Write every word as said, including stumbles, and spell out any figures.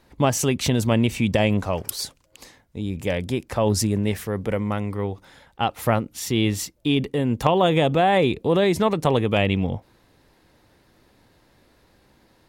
My selection is my nephew Dane Coles. There you go, get Colesy in there for a bit of mongrel up front, says Ed in Tolaga Bay, although he's not at Tolaga Bay anymore.